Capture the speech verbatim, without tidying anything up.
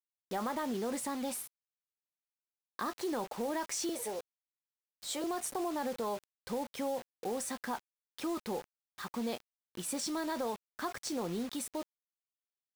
山田実さんです。秋の行楽シーズン。週末ともなると、東京、大阪、京都、箱根、伊勢志摩など各地の人気スポット